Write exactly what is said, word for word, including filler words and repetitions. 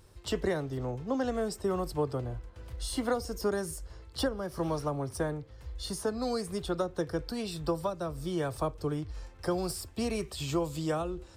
Ciprian Dinu, numele meu este Ionuț Bodonea și vreau să-ți urez cel mai frumos la mulți ani și să nu uiți niciodată că tu ești dovada vie a faptului că un spirit jovial